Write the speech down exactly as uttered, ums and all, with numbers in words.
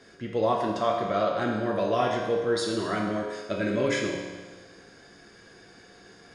People often talk about, I'm more of a logical person or I'm more of an emotional.